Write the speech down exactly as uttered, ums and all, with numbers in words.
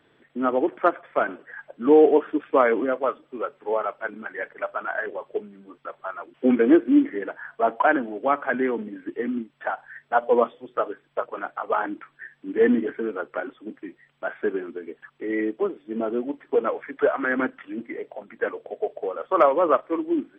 ingaba ku-trust fund lo osuswayo uyakwazi ukuzadrawa laphana imali yakhe laphana ayikwakomnye umuzi laphana kumbe ngezinye indlela baqale ngokwakha leyo mizi emitsha lapho basusa besisa khona abantu then-ke sebezaqalisa ukuthi basebenze-ke um kunzima-ke ukuthi khona ufice amanye amadrinki ekhompyutha lo Coca-Cola so laba bazathola ubunzima